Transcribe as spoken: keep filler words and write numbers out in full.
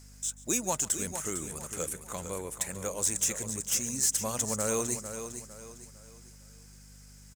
We wanted to improve on the perfect combo of tender Aussie chicken with cheese, tomato and aioli.